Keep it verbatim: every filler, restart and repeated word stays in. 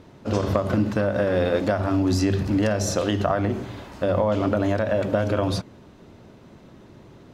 warfaafinta gaar ahaan wasiir Ilyas Saciid Cali oo ay la dhalinyaro background